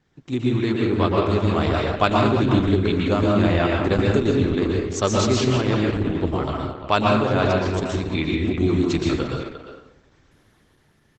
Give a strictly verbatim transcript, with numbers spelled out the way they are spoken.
ലിപിയുടെ ഒരു ഭാഗമായ പല്ലവ ലിപിയുടെ പിൻഗാമിയായ ഗ്രന്ഥലിപിയുടെ സവിശേഷമായ ഒരു രൂപമാണ് പല്ലവ രാജവംശത്തിന് കീഴിൽ ഉപയോഗിച്ചിരുന്നത്.